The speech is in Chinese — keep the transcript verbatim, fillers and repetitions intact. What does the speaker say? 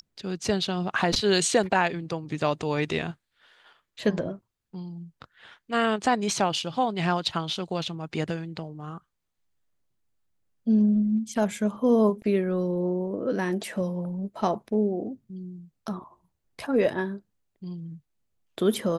就健身还是现代运动比较多一点。嗯是的。嗯，那在你小时候，你还有尝试过什么别的运动吗？嗯，小时候比如篮球、跑步，嗯哦，跳远。嗯